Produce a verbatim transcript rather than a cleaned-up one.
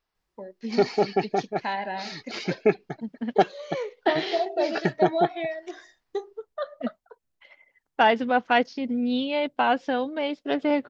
Por princípio, que caraca. Qualquer coisa já tô morrendo. Faz uma fatininha e passa um mês pra se